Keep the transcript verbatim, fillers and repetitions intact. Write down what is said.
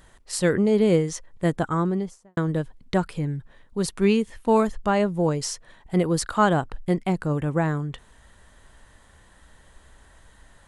Certain it is that the ominous sound of "duck him" was breathed forth by a voice, and it was caught up and echoed around.